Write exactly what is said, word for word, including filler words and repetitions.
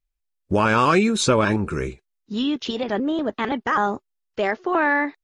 Why are you so angry? You cheated on me with Annabelle. Therefore,